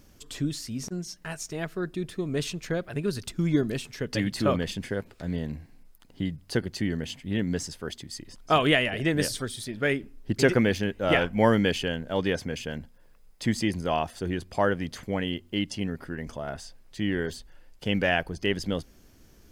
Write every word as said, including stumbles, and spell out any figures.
two seasons at Stanford due to a mission trip. I think it was a two-year mission trip. Due to took. a mission trip? I mean, he took a two-year mission trip. He didn't miss his first two seasons. Oh, yeah, yeah. He didn't miss yeah. his first two seasons. But he, he, he took did, a mission, uh, yeah. Mormon mission, L D S mission, two seasons off. So he was part of the twenty eighteen recruiting class. Two years, came back, was Davis Mills